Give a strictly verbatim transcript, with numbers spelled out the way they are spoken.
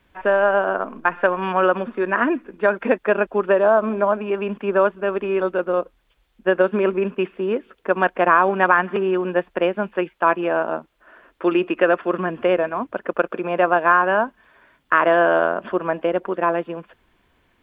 ser, va ser molt emocionant. Jo crec que recordarem, no?, dia vint-i-dos d'abril de, do, de dos mil vint-i-sis, que marcarà un abans i un després en la història política de Formentera, no?, perquè per primera vegada ara Formentera podrà elegir un